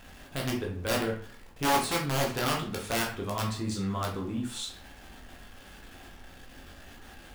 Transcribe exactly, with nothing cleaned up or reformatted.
Had he been better, he would certainly have doubted the fact of Auntie's and my beliefs.